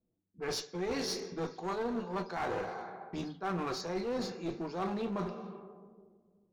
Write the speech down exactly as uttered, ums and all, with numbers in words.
Després decoren la cara, pintant les celles i posant-li maquillatge.